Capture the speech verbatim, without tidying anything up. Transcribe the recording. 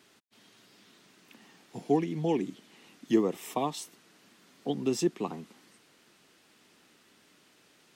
Holy moly, you were fast on the zip line.